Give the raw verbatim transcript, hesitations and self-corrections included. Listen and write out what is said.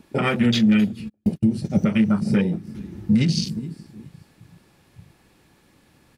La radio numérique pour tous à Paris-Marseille-Nice.